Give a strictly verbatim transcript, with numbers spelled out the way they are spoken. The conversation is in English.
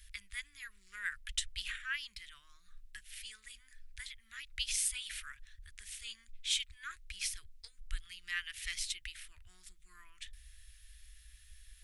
And then there lurked behind it all a feeling that it might be safer that the thing should not be so openly manifested before all the world.